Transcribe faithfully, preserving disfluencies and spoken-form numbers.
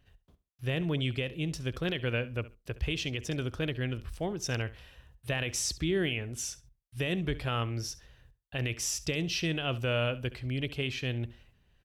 then when you get into the clinic, or the, the, the patient gets into the clinic or into the performance center, that experience then becomes an extension of the, the communication